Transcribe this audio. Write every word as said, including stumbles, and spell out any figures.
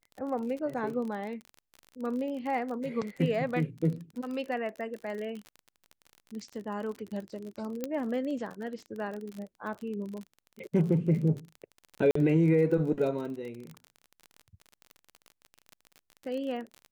Mummy को ऐसे कहाँ ही। घुमाए, मम्मी है, मम्मी घूमती है, बट मम्मी का रहता है कि पहले रिश्तेदारों के घर चलो, तो हम लोग हमें नहीं जाना रिश्तेदारों के घर, आप ही घूमो। अगर नहीं गए तो बुरा मान जाएंगे। सही है।